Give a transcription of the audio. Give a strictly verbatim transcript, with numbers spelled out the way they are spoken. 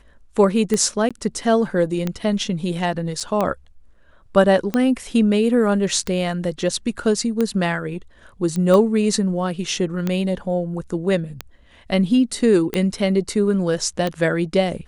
for he disliked to tell her the intention he had in his heart. But at length he made her understand that just because he was married was no reason why he should remain at home with the women, and he too intended to enlist that very day.